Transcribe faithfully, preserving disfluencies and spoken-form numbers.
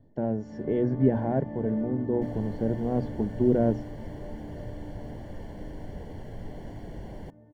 Es viajar por el mundo, conocer nuevas culturas,